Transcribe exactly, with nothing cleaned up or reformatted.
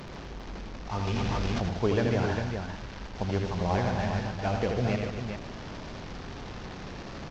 เอางี้เอางี้ผมคุยเรื่องเดียวเรื่องเดียวนะผมยืมสองร้อยก่อนนะแล้วเดี๋ยวพรุ่งนี้